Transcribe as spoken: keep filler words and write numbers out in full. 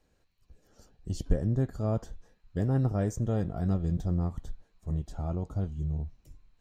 Ich beende grad "Wenn ein Reisender in einer Winternacht" von Italo Calvino.